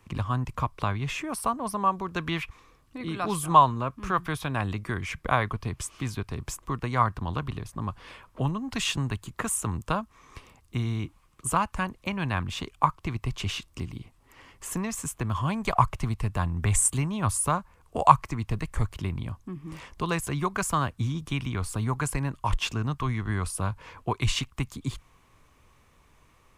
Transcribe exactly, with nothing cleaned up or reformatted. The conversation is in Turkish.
ilgili handikaplar yaşıyorsan o zaman burada bir Regülasyon. uzmanla, Hı. profesyonelle görüşüp ergoterapist, fizyoterapist burada yardım alabilirsin. Ama onun dışındaki kısımda e, zaten en önemli şey aktivite çeşitliliği. Sinir sistemi hangi aktiviteden besleniyorsa o aktivitede kökleniyor. Hı hı. Dolayısıyla yoga sana iyi geliyorsa, yoga senin açlığını doyuruyorsa, o eşikteki